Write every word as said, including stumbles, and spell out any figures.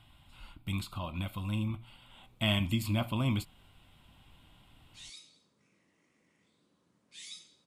beings called Nephilim. And these Nephilim is